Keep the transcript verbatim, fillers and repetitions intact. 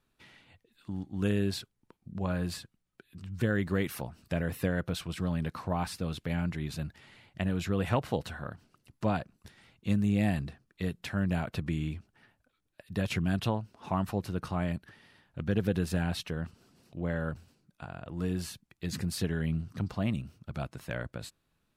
Liz was very grateful that her therapist was willing to cross those boundaries, and, and it was really helpful to her. But in the end, it turned out to be detrimental, harmful to the client, a bit of a disaster where uh, Liz is considering complaining about the therapist.